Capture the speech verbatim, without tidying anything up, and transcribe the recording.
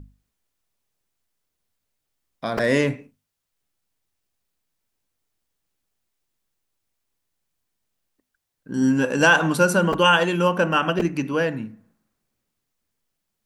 على ايه؟ ل- لا، مسلسل موضوع عائلي اللي هو كان مع ماجد الكدواني.